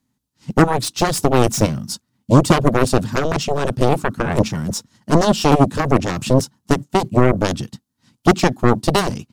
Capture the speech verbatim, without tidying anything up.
It works just the way it sounds. You tell Progressive how much you want to pay for car insurance, and they'll show you coverage options that fit your budget. Get your quote today